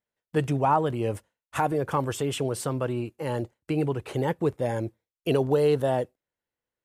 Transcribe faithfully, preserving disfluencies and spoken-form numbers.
the duality of having a conversation with somebody and being able to connect with them in a way that